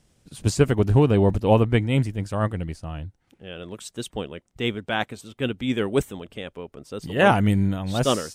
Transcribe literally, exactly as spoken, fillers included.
specific with who they were, but all the big names he thinks aren't going to be signed. Yeah, and it looks at this point like David Backes is going to be there with them when camp opens. That's the yeah, I mean, unless stunner.